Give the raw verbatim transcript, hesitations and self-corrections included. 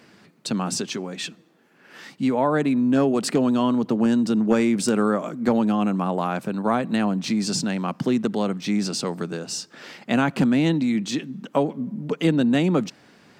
to my situation. You already know what's going on with the winds and waves that are going on in my life. And right now, in Jesus' name, I plead the blood of Jesus over this. And I command you, in the name of